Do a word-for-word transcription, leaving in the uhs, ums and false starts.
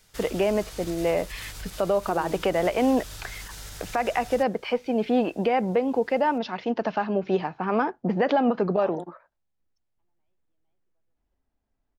فرق جامد في في الصداقه بعد كده، لان فجاه كده بتحسي ان في جاب بينكم كده مش عارفين تتفاهموا فيها، فاهمه؟ بالذات لما تكبروا.